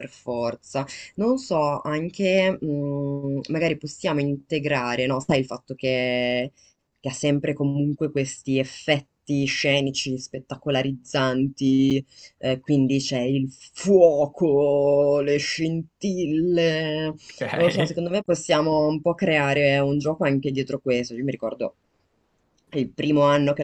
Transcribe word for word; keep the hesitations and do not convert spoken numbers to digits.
per forza. Non so, anche mh, magari possiamo integrare, no? Sai il fatto che, che ha sempre comunque questi effetti scenici spettacolarizzanti, eh, quindi c'è il fuoco, le scintille. Non lo so, Ok. secondo me possiamo un po' creare un gioco anche dietro questo. Io mi ricordo il primo anno che